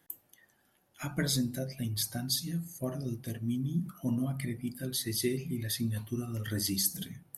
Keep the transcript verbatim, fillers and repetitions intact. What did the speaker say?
Ha presentat la instància fora del termini o no acredita el segell i la signatura del registre.